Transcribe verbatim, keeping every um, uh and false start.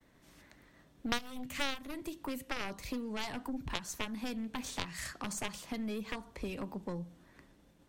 Mae'n car yn digwydd bod rhywle o gwmpas fan hyn bellach os all hynny helpu o gwbl.